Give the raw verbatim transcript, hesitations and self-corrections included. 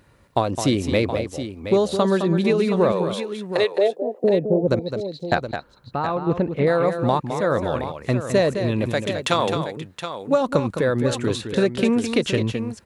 On seeing Mabel, Will Summers immediately rose, and advancing the next step, bowed with an air of mock ceremony, and said in an affected tone, "Welcome, fair mistress, to the king's kitchen,